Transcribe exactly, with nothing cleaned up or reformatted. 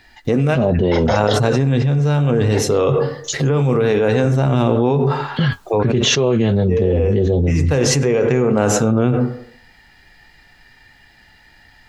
옛날에 아, 네. 다 사진을 현상을 해서 필름으로 해가 현상하고 그게 추억이었는데 예, 예전에 디지털 시대가 되고 나서는